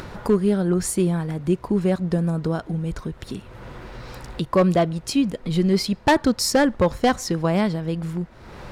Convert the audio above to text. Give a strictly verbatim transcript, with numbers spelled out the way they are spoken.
courir l'océan à la découverte d'un endroit où mettre pied. Et comme d'habitude, je ne suis pas toute seule pour faire ce voyage avec vous.